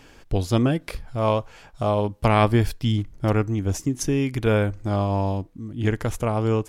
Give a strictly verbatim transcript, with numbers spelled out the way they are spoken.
pozemek právě v té rodné vesnici, kde Jirka strávil